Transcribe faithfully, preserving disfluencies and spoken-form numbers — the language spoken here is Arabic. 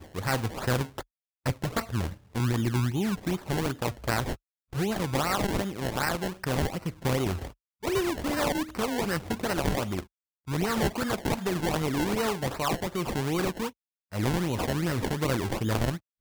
وحادث خرج، اتفقنا ان اللي بنقوم فيه خلال البودكاست هو عبارة عن إعادة قراءة التاريخ واللي من خلاله تكون الفكرة العربية من يوم كنا في وحدة الجاهلية وبساطته وسهولته، اليوم وصلنا لصدر الإسلام